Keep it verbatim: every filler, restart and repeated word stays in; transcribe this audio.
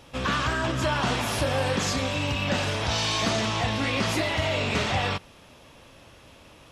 I'm done searching, and every day